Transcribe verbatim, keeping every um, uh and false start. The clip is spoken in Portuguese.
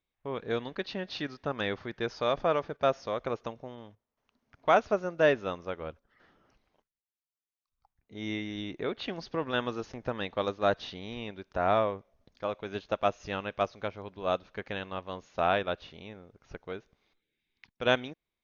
Pô, eu nunca tinha tido também. Eu fui ter só a farofa e paçoca, elas estão com quase fazendo dez anos agora. E eu tinha uns problemas assim também, com elas latindo e tal. Aquela coisa de estar passeando e passa um cachorro do lado, fica querendo avançar e latindo, essa coisa. Pra mim.